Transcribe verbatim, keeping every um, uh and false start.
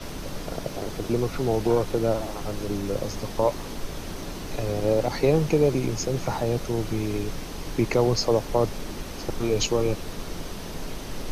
أكلمك في موضوع كده عن الأصدقاء. آه، أحيانا كده الإنسان في حياته بي- بيكون صداقات شوية شوية.